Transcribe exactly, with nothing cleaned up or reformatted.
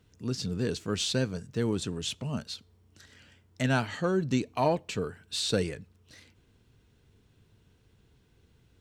Listen to this, verse seven, there was a response. And I heard the altar saying,